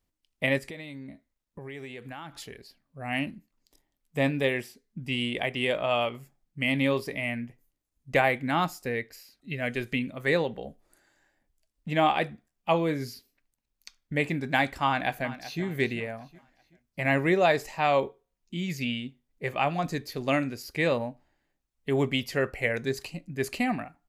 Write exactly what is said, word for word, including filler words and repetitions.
and it's getting really obnoxious, right? Then there's the idea of manuals and diagnostics, you know, just being available. You know, I I was making the Nikon F M two video, and I realized how easy, if I wanted to learn the skill, it would be to repair this ca- this camera,